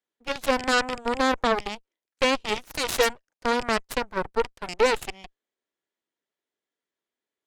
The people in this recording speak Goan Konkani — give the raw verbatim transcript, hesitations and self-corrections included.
गे जेन्ना आमी मुनार पावलीं तें हिल स्टेशन थंय मातशें भरपूर थंडी आशिल्ली.